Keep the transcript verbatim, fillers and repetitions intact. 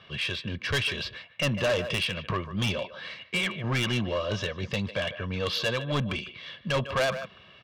delicious, nutritious, and dietitian-approved meal. It really was everything Factor Meals said it would be. No prep,